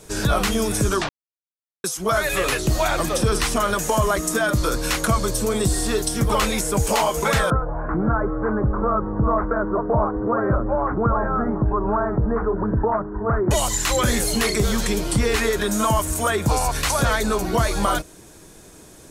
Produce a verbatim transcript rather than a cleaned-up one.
Immune to the this weather. I'm just trying to ball like Tether. Come between the shit, you gon' need some Paul Bear. Nice in the club, sharp as a boss player. We don't beef for lame nigga, we boss players. Beef nigga, you can get it in all flavors. Shine the white, my